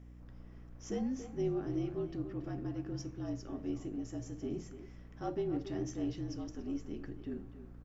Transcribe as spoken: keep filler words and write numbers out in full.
Since they were unable to provide medical supplies or basic necessities, helping with translations was the least they could do.